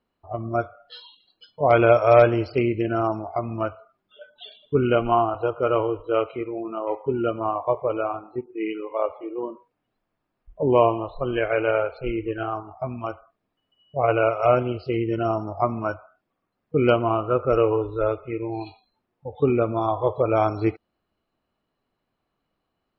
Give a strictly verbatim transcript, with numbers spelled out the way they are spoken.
محمد وعلى آل سيدنا محمد كلما ذكره الذاكرون وكلما غفل عن ذكره الغافلون. اللهم صل على سيدنا محمد وعلى آل سيدنا محمد كلما ذكره الذاكرون وكلما غفل عن ذكره.